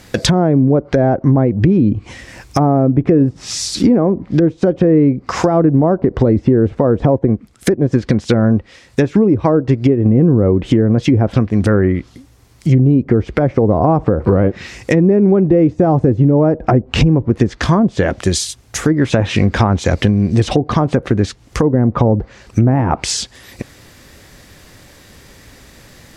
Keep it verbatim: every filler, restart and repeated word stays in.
at time what that might be. Uh, because, you know, there's such a crowded marketplace here as far as health and fitness is concerned, that's really hard to get an inroad here unless you have something very unique or special to offer. Right. And then one day Sal says, you know what, I came up with this concept, this trigger session concept, and this whole concept for this program called MAPS.